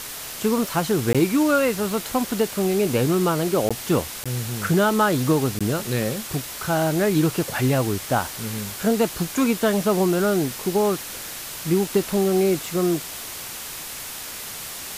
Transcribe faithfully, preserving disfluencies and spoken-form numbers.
지금 사실 외교에 있어서 트럼프 대통령이 내놓을 만한 게 없죠. 음흠. 그나마 이거거든요. 네. 북한을 이렇게 관리하고 있다. 음흠. 그런데 북쪽 입장에서 보면은 그거 미국 대통령이 지금